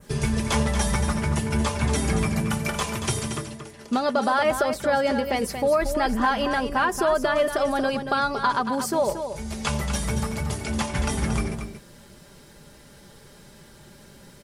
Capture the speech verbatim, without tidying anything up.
Mga babae sa Australian Defence Force naghain ng kaso dahil sa umano'y pang-aabuso.